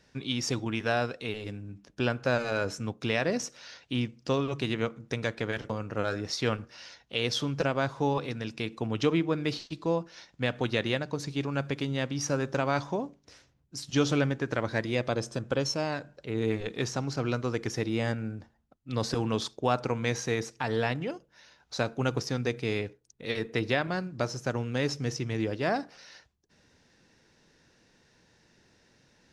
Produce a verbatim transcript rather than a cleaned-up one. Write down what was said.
y seguridad en plantas nucleares y todo lo que lleve- tenga que ver con radiación. Es un trabajo en el que, como yo vivo en México, me apoyarían a conseguir una pequeña visa de trabajo. Yo solamente trabajaría para esta empresa. Eh, estamos hablando de que serían, no sé, unos cuatro meses al año. O sea, una cuestión de que eh, te llaman, vas a estar un mes, mes y medio allá.